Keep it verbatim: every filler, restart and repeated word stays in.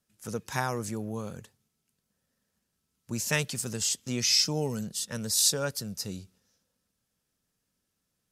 for the power of your word. We thank you for the, the assurance and the certainty